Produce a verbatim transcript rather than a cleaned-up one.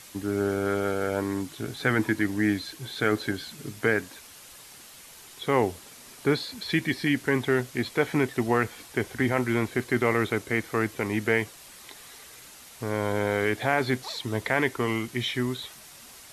uh, and seventy degrees Celsius bed. So this C T C printer is definitely worth the three hundred fifty dollars I paid for it on eBay. Uh, it has its mechanical issues,